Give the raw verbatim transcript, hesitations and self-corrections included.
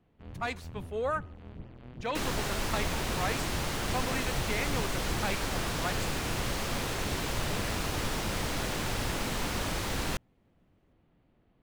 types before. Joseph was a type of Christ. Some believe that Daniel was a type of Christ.